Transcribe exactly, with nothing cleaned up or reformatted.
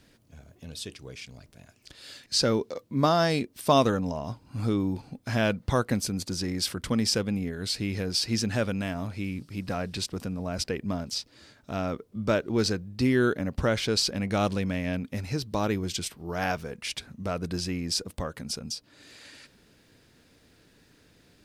uh, in a situation like that. So my father-in-law, who had Parkinson's disease for twenty-seven years, he has he's in heaven now. He he died just within the last eight months, uh, but was a dear and a precious and a godly man, and his body was just ravaged by the disease of Parkinson's.